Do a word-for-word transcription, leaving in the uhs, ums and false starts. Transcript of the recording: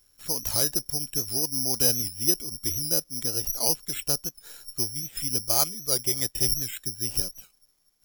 und Haltepunkte wurden modernisiert und behindertengerecht ausgestattet sowie viele Bahnübergänge technisch gesichert.